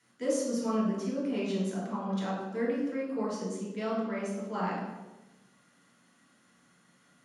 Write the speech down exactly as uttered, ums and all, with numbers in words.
This was one of the two occasions upon which out of thirty-three courses he failed to raise the flag.